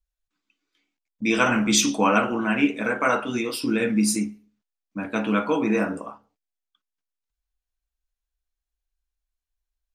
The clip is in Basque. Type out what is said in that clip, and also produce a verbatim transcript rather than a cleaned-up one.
Bigarren pisuko alargunari erreparatu diozu lehenbizi, merkaturako bidean doa.